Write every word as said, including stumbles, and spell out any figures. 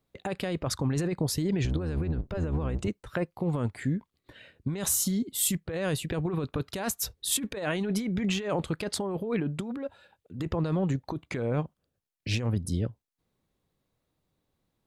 Akai parce qu'on me les avait conseillés, mais je dois avouer ne pas avoir été très convaincu. Merci, super et super boulot votre podcast. Super, il nous dit budget entre quatre cents euros et le double, dépendamment du coup de cœur. J'ai envie de dire